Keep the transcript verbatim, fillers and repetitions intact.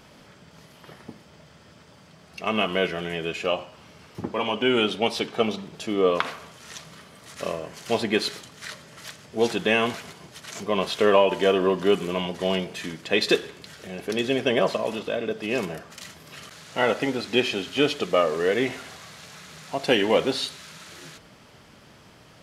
I'm not measuring any of this, y'all. What I'm gonna do is once it comes to, uh, uh, once it gets wilted down, I'm gonna stir it all together real good, and then I'm going to taste it. And if it needs anything else, I'll just add it at the end there. All right, I think this dish is just about ready. I'll tell you what, this